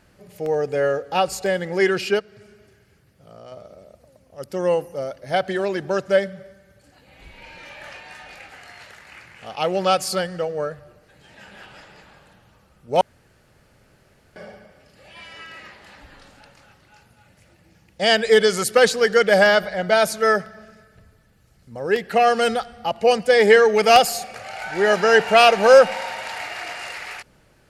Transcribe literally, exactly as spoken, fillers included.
for their outstanding leadership. Uh, Arturo, uh, happy early birthday. Uh, I will not sing, don't worry. Well, and it is especially good to have Ambassador Marie Carmen Aponte here with us. We are very proud of her.